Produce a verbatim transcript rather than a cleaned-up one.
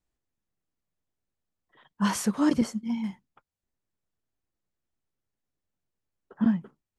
あ、すごいですね。はい。